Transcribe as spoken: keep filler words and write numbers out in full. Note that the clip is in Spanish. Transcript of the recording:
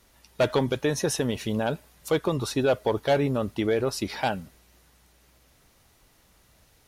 La competencia semifinal fue conducida por Karin Ontiveros y Jan.